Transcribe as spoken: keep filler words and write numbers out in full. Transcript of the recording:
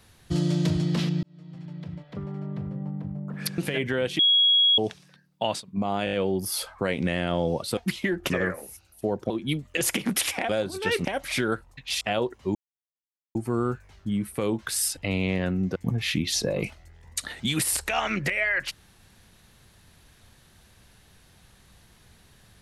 Phaedra, she's awesome. Miles right now. So you're Carol. Four point. You escaped cap- That's just capture. Shout over you folks, and what does she say? You scum dare.